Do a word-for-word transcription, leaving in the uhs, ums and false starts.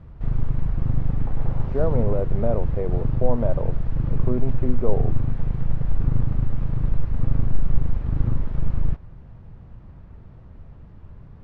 Germany led the medal table with four medals, including two golds.